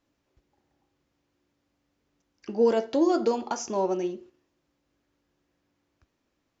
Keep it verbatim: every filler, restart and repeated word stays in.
город тула дом основанный